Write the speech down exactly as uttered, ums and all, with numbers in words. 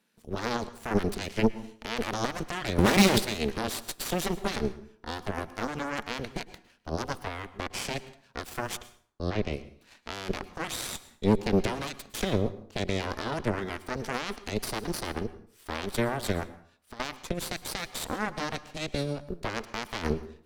Wild Fermentation, and at eleven thirty, Radio Scene hosts Susan Quinn, author of Eleanor and Hit, the love affair that shaped a First Lady. And of course, you can donate to K B L O during our fund drive, eight seven seven, five zero zero, five two six six, or go to K B dot F M.